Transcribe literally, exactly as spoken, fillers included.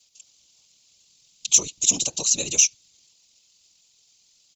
Джой, почему ты так плохо себя ведешь?